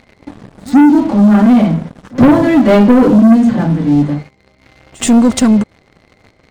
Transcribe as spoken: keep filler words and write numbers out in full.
중국 공안에 돈을 내고 있는 사람들입니다. 중국 정부